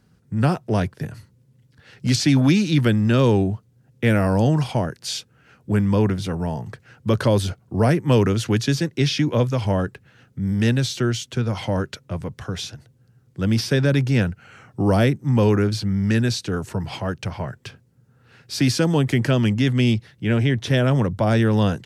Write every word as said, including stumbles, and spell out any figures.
not like them. You see, we even know in our own hearts when motives are wrong, because right motives, which is an issue of the heart, ministers to the heart of a person. Let me say that again. Right motives minister from heart to heart. See, someone can come and give me, you know, here, Chad, I want to buy your lunch.